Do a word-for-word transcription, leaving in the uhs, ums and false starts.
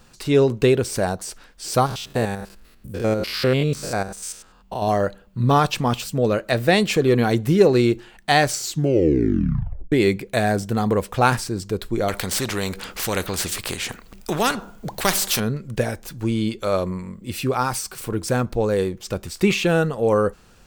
steal data sets such that the training sets are much, much smaller. Eventually, you know, ideally, as small, big as the number of classes that we are considering for a classification. One question that we, um, if you ask, for example, a statistician or